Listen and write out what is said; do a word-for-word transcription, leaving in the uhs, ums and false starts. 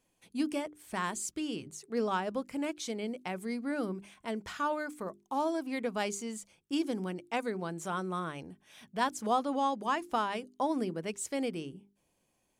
You get fast speeds, reliable connection in every room, and power for all of your devices, even when everyone's online. That's wall-to-wall Wi-Fi only with Xfinity.